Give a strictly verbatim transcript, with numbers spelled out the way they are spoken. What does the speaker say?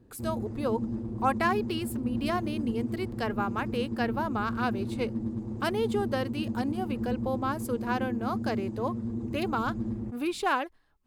નો ઉપયોગ ઓટાઇટિસ મીડિયાને નિયંત્રિત કરવા માટે કરવામાં આવે છે અને જો દર્દી અન્ય વિકલ્પોમાં સુધારો ન કરે તો તેમાં વિશાળ